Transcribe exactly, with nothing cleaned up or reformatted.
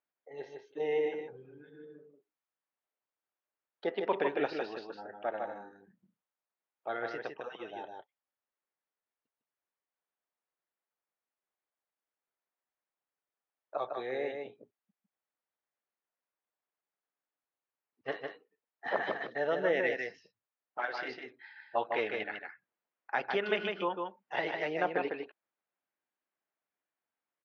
Este, mm ¿qué tipo de películas te gustan? A ver, para para ver si te puedo ayudar. Okey. ¿De de de dónde eres? A ver si si okey, mira, aquí en México hay hay una película